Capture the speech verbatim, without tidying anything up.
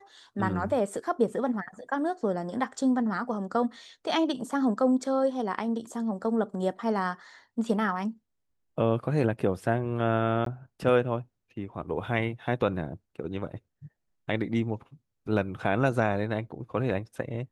Mà nói Ừm. về sự khác biệt giữa văn hóa giữa các nước rồi là những đặc trưng văn hóa của Hồng Kông. Thế anh định sang Hồng Kông chơi hay là anh định sang Hồng Kông lập nghiệp hay là như thế nào anh? Ờ, có thể là kiểu sang ờ, chơi thôi, thì khoảng độ hai hai tuần à, kiểu như vậy. Anh định đi một lần khá là dài nên anh cũng có thể anh sẽ